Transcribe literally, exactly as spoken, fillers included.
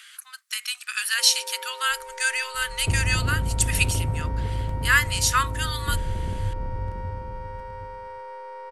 dediğin gibi özel şirketi olarak mı görüyorlar, ne görüyorlar hiçbir fikrim yok. Yani şampiyon olmak